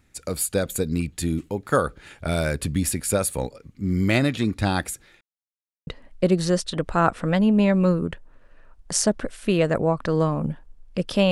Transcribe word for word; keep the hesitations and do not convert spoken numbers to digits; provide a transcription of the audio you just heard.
of steps that need to occur uh, to be successful. Managing tax. It existed apart from any mere mood, a separate fear that walked alone. It came